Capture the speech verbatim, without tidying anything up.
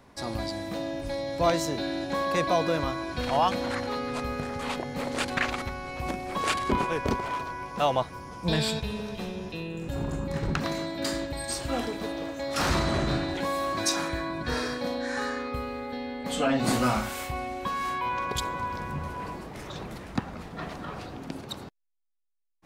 上班时间。不好意思，可以报队吗？好啊。哎，还好吗？没事。我操！突然也知道。